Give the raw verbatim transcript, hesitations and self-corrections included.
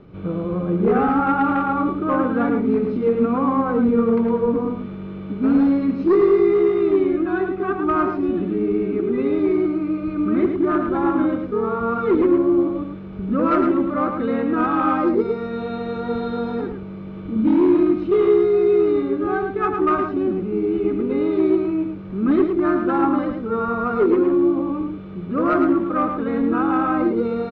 Долю проклинає.